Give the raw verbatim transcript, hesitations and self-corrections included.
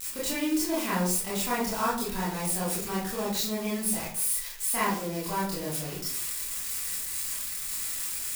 Returning to the house, I tried to occupy myself with my collection of insects, sadly neglected of late.